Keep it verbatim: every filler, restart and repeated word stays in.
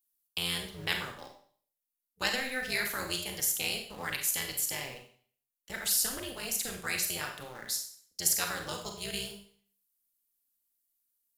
and memorable. Whether you're here for a weekend escape or an extended stay, there are so many ways to embrace the outdoors, discover local beauty,